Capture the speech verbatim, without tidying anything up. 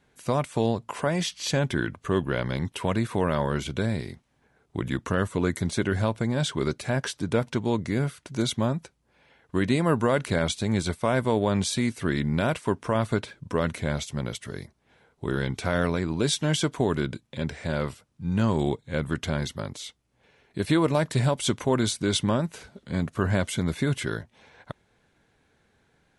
Thoughtful, Christ-centered programming twenty-four hours a day. Would you prayerfully consider helping us with a tax-deductible gift this month? Redeemer Broadcasting is a five oh one c three not-for-profit broadcast ministry. We're entirely listener-supported and have no advertisements. If you would like to help support us this month, and perhaps in the future,